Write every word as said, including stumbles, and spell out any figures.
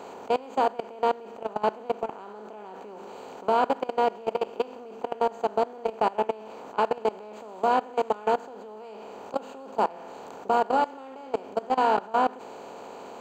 તેની સાથે તેના મિત્ર વાઘને પણ આમંત્રણ આપ્યું. વાઘ તેના ઘેરે એક મિત્રના સંબંધને કારણે આવીને બેઠો. વાઘને માણસો જોવે તો શું થાય? ભાગવા જ માંડે ને બધા. વાઘ